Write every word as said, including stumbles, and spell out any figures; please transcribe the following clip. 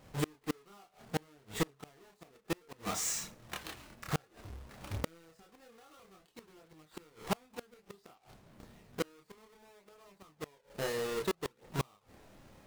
状況がこのように紹介をされております。はい。えー、昨年長野さん来ていただきまして、大変好評でした。えー、その後も長野さんと、えー、ちょっとまあ